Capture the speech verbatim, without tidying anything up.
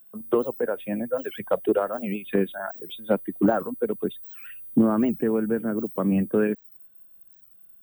dos operaciones donde se capturaron y se, se desarticularon, pero pues nuevamente vuelve el reagrupamiento de